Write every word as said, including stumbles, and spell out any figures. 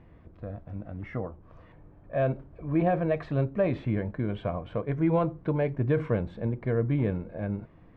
and, and the shore. And we have an excellent place here in Curaçao. So if we want to make the difference in the Caribbean and